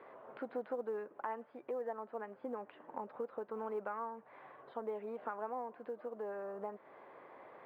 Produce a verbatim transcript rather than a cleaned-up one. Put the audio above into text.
tout autour de Annecy et aux alentours d'Annecy, donc entre autres Thonon-les-Bains, Chambéry, enfin vraiment tout autour de, d'Annecy.